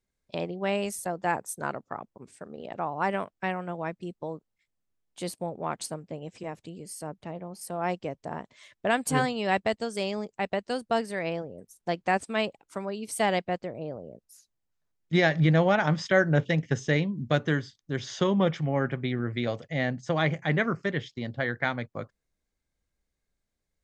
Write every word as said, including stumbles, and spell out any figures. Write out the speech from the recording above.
anyways, so that's not a problem for me at all. I don't I don't know why people just won't watch something if you have to use subtitles. So I get that. But I'm telling yeah. you, I bet those alien I bet those bugs are aliens. Like that's my from what you've said, I bet they're aliens. Yeah, you know what? I'm starting to think the same, but there's there's so much more to be revealed. And so I I never finished the entire comic book.